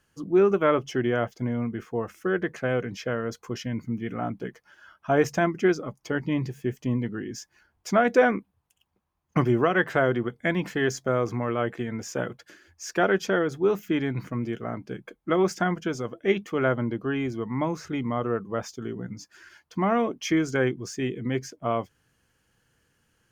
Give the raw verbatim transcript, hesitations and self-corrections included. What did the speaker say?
will develop through the afternoon before further cloud and showers push in from the Atlantic. Highest temperatures of thirteen to fifteen degrees. Tonight then, will be rather cloudy with any clear spells more likely in the south. Scattered showers will feed in from the Atlantic. Lowest temperatures of eight to eleven degrees with mostly moderate westerly winds. Tomorrow, Tuesday, we'll see a mix of